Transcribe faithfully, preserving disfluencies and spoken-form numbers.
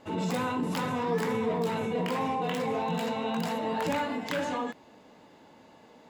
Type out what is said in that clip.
想草绿油蓝的风来，站着上。